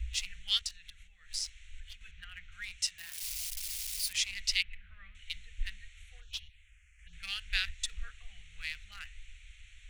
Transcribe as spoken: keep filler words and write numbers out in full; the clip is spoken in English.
She had wanted a divorce, but he would not agree to that. So she had taken her own independent fortune and gone back to her own way of life.